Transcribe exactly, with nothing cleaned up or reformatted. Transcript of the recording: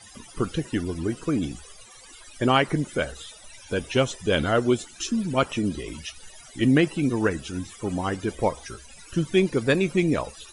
particularly clean, and I confess that just then I was too much engaged in making arrangements for my departure to think of anything else